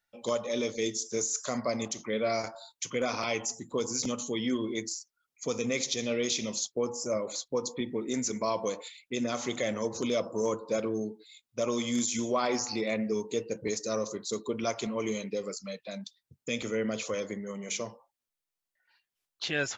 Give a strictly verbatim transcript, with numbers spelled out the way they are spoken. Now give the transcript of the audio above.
God elevates this company to greater to greater heights, because this is not for you. It's for the next generation of sports uh, of sports people in Zimbabwe, in Africa, and hopefully abroad that will that will use you wisely and they'll get the best out of it. So good luck in all your endeavors, mate. And thank you very much for having me on your show. Cheers.